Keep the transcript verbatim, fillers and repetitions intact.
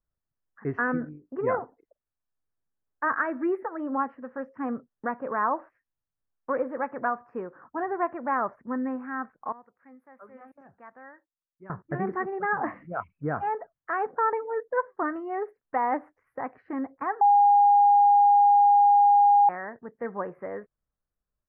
Is um, she, you yeah. know, I recently watched for the first time Wreck-It Ralph. Or is it Wreck-It Ralph two? One of the Wreck-It Ralphs, when they have all the princesses oh, yeah, yeah. together. Yeah. You know what I'm talking about? Yeah, yeah. And I thought it was the funniest, best section ever with their voices.